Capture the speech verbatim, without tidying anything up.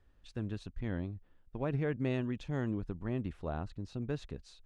them disappearing, the white-haired man returned with a brandy flask and some biscuits.